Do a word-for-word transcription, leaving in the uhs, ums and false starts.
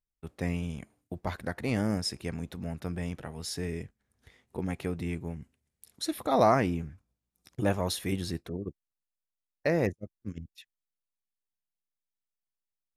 Tu tem o Parque da Criança, que é muito bom também pra você, como é que eu digo? Você ficar lá e levar os filhos e tudo. É, exatamente.